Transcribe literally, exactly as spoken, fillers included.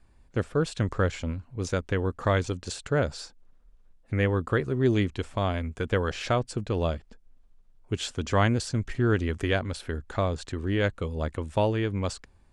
Their first impression was that they were cries of distress, and they were greatly relieved to find that there were shouts of delight, which the dryness and purity of the atmosphere caused to re-echo like a volley of musketry.